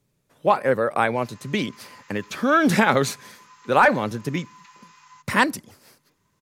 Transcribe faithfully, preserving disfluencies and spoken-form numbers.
whatever I wanted to be. And it turned out that I wanted to be Panty.